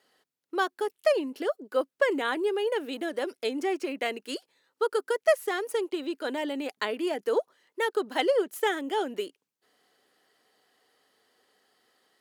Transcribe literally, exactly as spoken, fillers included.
మా కొత్త ఇంట్లో గొప్ప నాణ్యమైన వినోదం ఎంజాయ్ చెయ్యటానికి ఒక కొత్త శామ్సంగ్ టీవీ కొనాలనే ఐడియాతో నాకు భలే ఉత్సాహంగా ఉంది.